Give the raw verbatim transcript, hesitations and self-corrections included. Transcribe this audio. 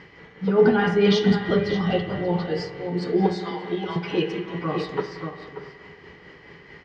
The organization's political headquarters was also relocated to Brussels.